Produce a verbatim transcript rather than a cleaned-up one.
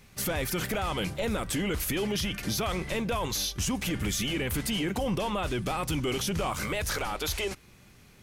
vijftig kramen en natuurlijk veel muziek, zang en dans. Zoek je plezier en vertier? Kom dan naar de Batenburgse Dag met gratis kind.